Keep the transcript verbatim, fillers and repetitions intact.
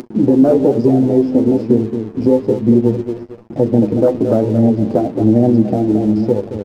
The medical examination of Mister Joseph Beaver has been conducted by the Ramsey County, and Ramsey County Minister.